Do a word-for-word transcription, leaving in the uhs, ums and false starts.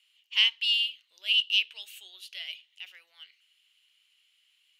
Happy late April Fool's Day, everyone.